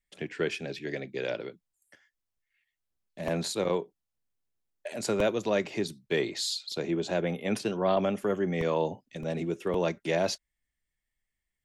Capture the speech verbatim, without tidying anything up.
nutrition as you're going to get out of it. And so, and so that was like his base. So he was having instant ramen for every meal, and then he would throw like gas